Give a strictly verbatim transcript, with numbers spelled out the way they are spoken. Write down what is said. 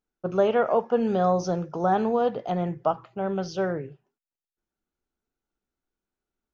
would later open mills in Glenwood and in Buckner, Missouri.